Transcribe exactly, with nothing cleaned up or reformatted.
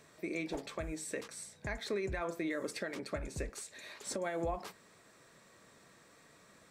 the age of twenty-six. Actually, that was the year I was turning twenty-six. So I walked